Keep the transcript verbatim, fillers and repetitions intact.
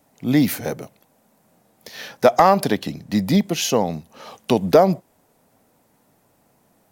liefhebben. De aantrekking die die persoon tot dan